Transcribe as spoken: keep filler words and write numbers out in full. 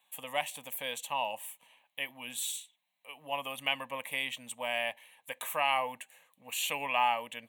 for the rest of the first half, it was one of those memorable occasions where the crowd was so loud and